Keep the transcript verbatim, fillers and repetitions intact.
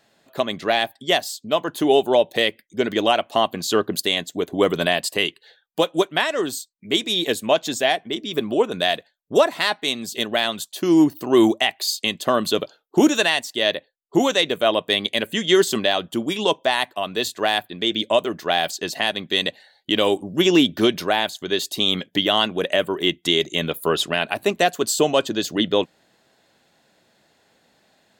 coming draft. Yes, number two overall pick, going to be a lot of pomp and circumstance with whoever the Nats take. But what matters, maybe as much as that, maybe even more than that, what happens in rounds two through X in terms of who do the Nats get, who are they developing, and a few years from now, do we look back on this draft and maybe other drafts as having been, you know, really good drafts for this team beyond whatever it did in the first round? I think that's what so much of this rebuild